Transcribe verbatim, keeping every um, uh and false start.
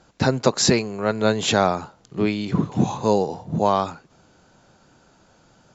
Tan Tock Seng, Run Run Shaw, Lui Hah Wah